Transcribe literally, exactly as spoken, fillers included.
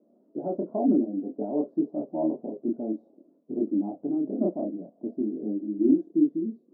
It has a common name, the galaxy cephalopod, because it has not been identified yet. This is a new species.